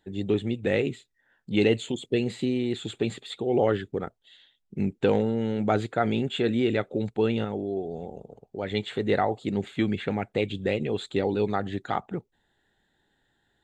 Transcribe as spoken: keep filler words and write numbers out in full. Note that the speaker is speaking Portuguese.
de dois mil e dez, e ele é de suspense, suspense psicológico, né? Então, basicamente, ali ele acompanha o, o agente federal que no filme chama Ted Daniels, que é o Leonardo DiCaprio.